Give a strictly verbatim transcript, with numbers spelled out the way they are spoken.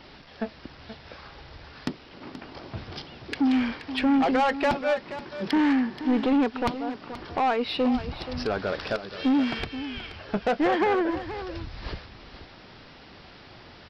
I got a Kevin! You're getting a plumber? Oh, is she? I said I got a Kevin.